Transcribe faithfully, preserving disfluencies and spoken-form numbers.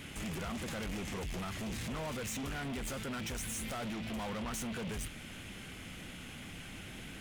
Tigran pe care vi-l propun acum. Noua versiune a înghețat în acest stadiu, cum au rămas încă des